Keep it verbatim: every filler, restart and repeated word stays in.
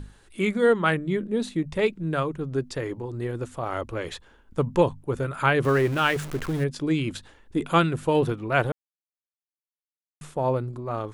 Eager minuteness, you take note of the table near the fireplace, the book with an ivory knife between its leaves, the unfolded letter, fallen glove.